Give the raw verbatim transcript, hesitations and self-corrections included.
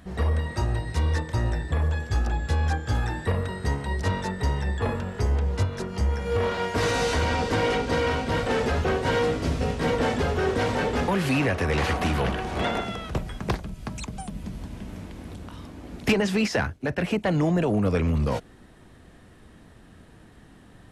Olvídate del efectivo. Tienes Visa, la tarjeta número uno del mundo.